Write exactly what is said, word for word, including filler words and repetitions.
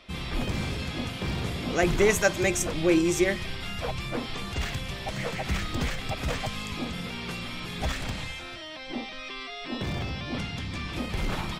Like this, that makes it way easier.